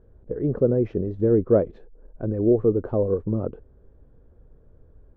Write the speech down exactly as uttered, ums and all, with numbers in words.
Their inclination is very great, and their water the colour of mud.